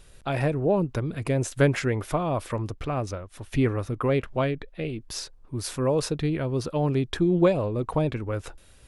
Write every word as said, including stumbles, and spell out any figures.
I had warned them against venturing far from the plaza for fear of the great white apes, whose ferocity I was only too well acquainted with.